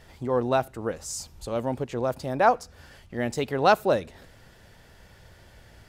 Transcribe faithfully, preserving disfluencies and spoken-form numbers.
your left wrists. So everyone put your left hand out. You're going to take your left leg.